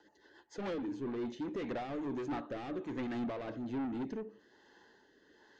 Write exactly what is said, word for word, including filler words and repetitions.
São eles o leite integral e o desnatado, que vem na embalagem de um litro,